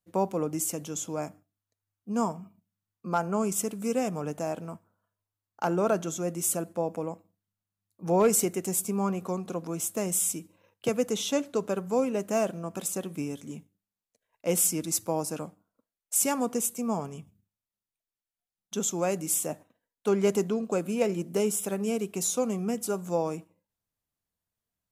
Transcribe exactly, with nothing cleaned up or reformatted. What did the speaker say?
Il popolo disse a Giosuè: «No, ma noi serviremo l'Eterno». Allora Giosuè disse al popolo: «Voi siete testimoni contro voi stessi, che avete scelto per voi l'Eterno per servirgli». Essi risposero: «Siamo testimoni». Giosuè disse: «Togliete dunque via gli dei stranieri che sono in mezzo a voi